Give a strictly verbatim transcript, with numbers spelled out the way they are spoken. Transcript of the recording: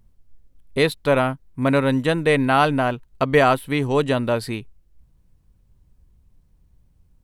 ਇਸ ਤਰ੍ਹਾਂ ਮਨੋਰੰਜਨ ਦੇ ਨਾਲ ਨਾਲ ਅਭਿਆਸ ਵੀ ਹੋ ਜਾਂਦਾ ਸੀ.